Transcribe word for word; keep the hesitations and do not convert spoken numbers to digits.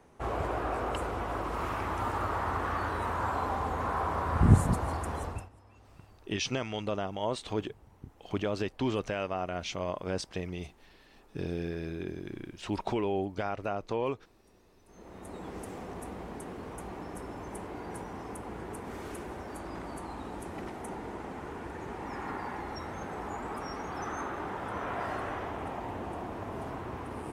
És nem mondanám azt, hogy, hogy az egy túlzott elvárás a veszprémi ö, szurkoló gárdától.